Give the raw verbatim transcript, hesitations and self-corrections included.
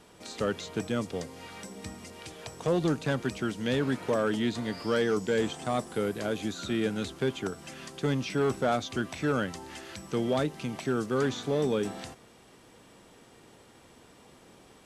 starts to dimple. Colder temperatures may require using a gray or beige top coat, as you see in this picture, to ensure faster curing. The white can cure very slowly